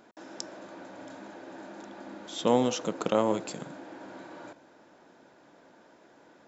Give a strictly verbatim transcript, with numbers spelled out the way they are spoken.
солнышко караоке